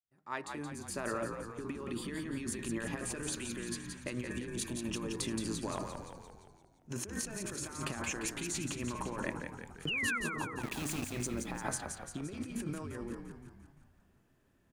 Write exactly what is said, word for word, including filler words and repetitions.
iTunes, et cetera, you'll be able to hear your music in your headset or speakers, and your viewers can enjoy the tunes as well. The third setting for sound capture is P C game recording. For those who have recorded P C games in the past, you may be familiar with